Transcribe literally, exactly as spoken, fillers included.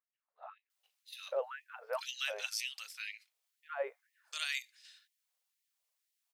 Uh, a Zelda, a Zelda thing. I, but I,